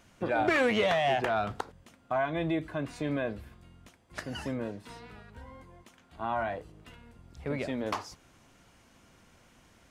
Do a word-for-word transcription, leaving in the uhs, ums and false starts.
Good job. Booyah! Good job. All right, I'm gonna do consumive. Consumives. All right. Here we go. Consumives.